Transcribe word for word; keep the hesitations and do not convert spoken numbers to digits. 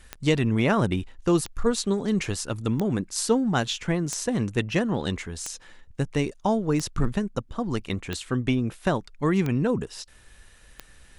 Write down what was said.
Yet in reality, those personal interests of the moment so much transcend the general interests that they always prevent the public interest from being felt or even noticed.